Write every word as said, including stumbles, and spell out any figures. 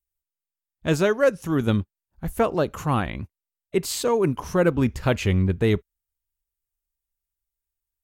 As I read through them, I felt like crying. It's so incredibly touching that they